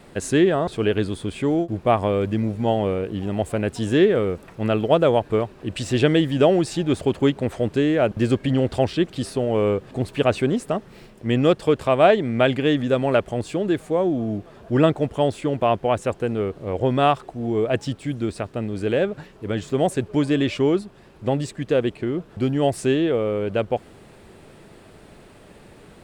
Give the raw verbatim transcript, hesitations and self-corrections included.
assez hein, sur les réseaux sociaux ou par euh, des mouvements euh, évidemment fanatisés, euh, on a le droit d'avoir peur. Et puis c'est jamais évident aussi de se retrouver confronté à des opinions tranchées qui sont euh, conspirationnistes. Hein. Mais notre travail, malgré évidemment l'appréhension des fois ou, ou l'incompréhension par rapport à certaines euh, remarques ou euh, attitudes de certains de nos élèves, et bien justement c'est de poser les choses, d'en discuter avec eux, de nuancer, euh, d'apporter